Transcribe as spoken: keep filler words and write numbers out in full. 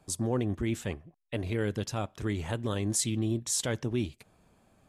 Morning briefing, and here are the top three headlines you need to start the week.